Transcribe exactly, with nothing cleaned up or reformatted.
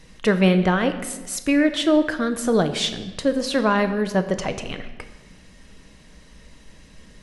Mister Van Dyke's spiritual consolation to the survivors of the Titanic.